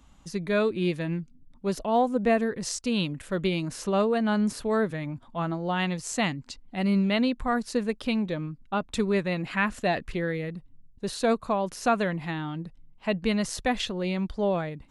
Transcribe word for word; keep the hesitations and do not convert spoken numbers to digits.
Years ago even, was all the better esteemed for being slow and unswerving on a line of scent, and in many parts of the kingdom, up to within half that period, the so-called southern hound had been especially employed.